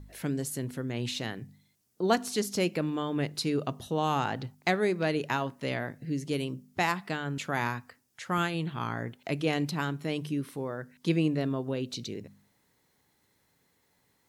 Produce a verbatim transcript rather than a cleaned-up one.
from this information. Let's just take a moment to applaud everybody out there who's getting back on track, trying hard. Again, Tom, thank you for giving them a way to do that.